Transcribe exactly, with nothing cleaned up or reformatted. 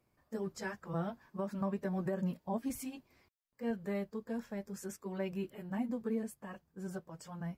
те очаква в новите модерни офиси, където кафето с колеги е най-добрият старт за започване